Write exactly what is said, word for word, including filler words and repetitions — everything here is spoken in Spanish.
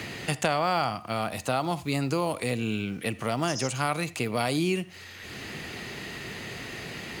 Estaba, uh, estábamos viendo el, el programa de George Harris, que va a ir